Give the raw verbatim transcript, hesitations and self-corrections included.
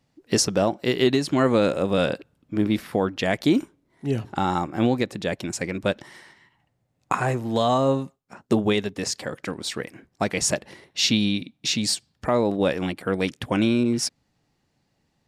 Isabel. It, it is more of a of a movie for Jackie. Yeah. Um, and we'll get to Jackie in a second, but I love the way that this character was written. Like I said, she she's probably what, in like her late twenties.